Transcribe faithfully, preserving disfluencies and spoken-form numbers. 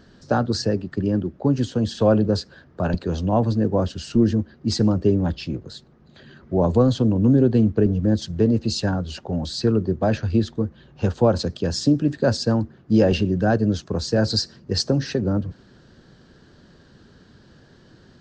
O Estado segue criando condições sólidas para que os novos negócios surjam e se mantenham ativos. O avanço no número de empreendimentos beneficiados com o selo de baixo risco reforça que a simplificação e a agilidade nos processos estão chegando